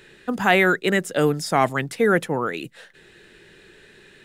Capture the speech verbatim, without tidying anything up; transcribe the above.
empire in its own sovereign territory.